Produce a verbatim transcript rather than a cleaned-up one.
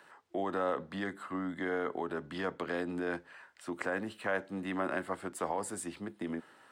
oder Bierkrüge oder Bierbrände, so Kleinigkeiten, die man einfach für zu Hause sich mitnehmen.